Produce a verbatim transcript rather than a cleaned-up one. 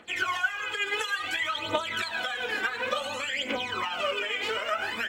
I'll be ninety on my deathbed and bowling or rather later.